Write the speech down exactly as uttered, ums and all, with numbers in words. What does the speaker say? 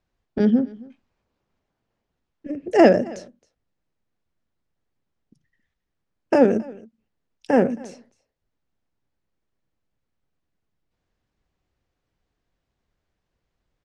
Hı hı. Evet. Evet. Evet.